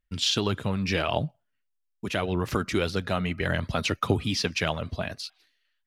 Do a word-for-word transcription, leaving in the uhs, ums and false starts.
silicone gel, which I will refer to as the gummy bear implants or cohesive gel implants.